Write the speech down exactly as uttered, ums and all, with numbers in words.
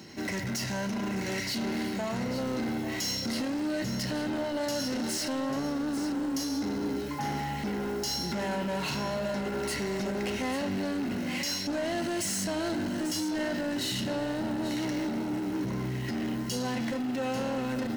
A tunnel that you follow to a tunnel of its own, down a hollow to a cavern where the sun has never shone, like a door that